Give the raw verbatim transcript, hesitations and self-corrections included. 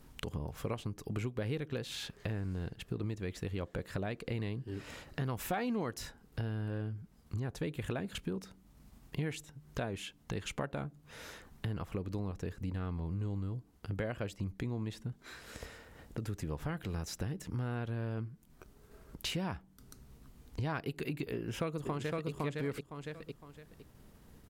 toch wel verrassend op bezoek bij Heracles. En uh, speelde midweeks tegen J P E C gelijk één-één. Ja. En dan Feyenoord. Uh, ja, twee keer gelijk gespeeld. Eerst thuis tegen Sparta. En afgelopen donderdag tegen Dynamo nul nul. Berghuis die een pingel miste. Dat doet hij wel vaker de laatste tijd. Maar uh, tja. Ja, ik, ik, uh, zal ik het gewoon ik, zeggen? Ik, ik, gewoon zeggen, ik, gewoon zeggen, ik gewoon zeggen. Ik...